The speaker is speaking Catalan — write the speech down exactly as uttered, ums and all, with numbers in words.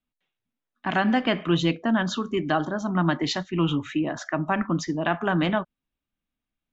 Arran d'aquest projecte n'han sortit d'altres amb la mateixa filosofia, escampant considerablement el